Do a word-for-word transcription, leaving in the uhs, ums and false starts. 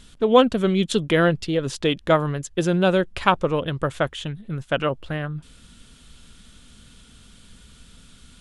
The want of a mutual guarantee of the state governments is another capital imperfection in the federal plan.